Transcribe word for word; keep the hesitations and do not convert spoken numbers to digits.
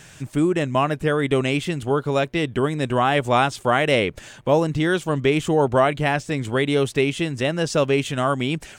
Food and monetary donations were collected during the drive last Friday. Volunteers from Bayshore Broadcasting's radio stations and the Salvation Army